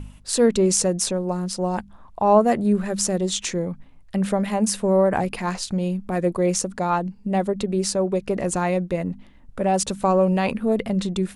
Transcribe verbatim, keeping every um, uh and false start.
Certes, said Sir Launcelot, all that you have said is true, and from henceforward I cast me, by the grace of God, never to be so wicked as I have been, but as to follow knighthood and to do